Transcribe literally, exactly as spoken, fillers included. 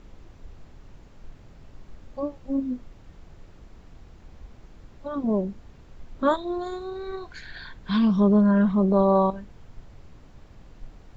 うんうん。うん。ああ、なるほどなるほど。